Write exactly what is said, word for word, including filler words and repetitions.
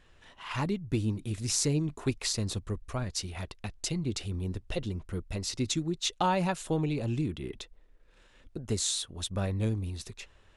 Had it been if the same quick sense of propriety had attended him in the peddling propensity to which I have formerly alluded. But this was by no means the case.